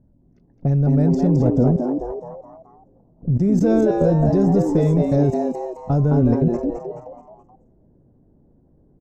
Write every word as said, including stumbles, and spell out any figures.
and the mention button. These are uh, just the same as other links.